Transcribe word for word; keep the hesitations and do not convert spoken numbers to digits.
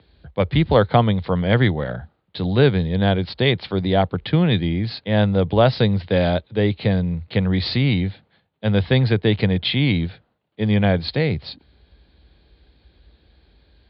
But people are coming from everywhere to live in the United States for the opportunities and the blessings that they can can receive and the things that they can achieve in the United States.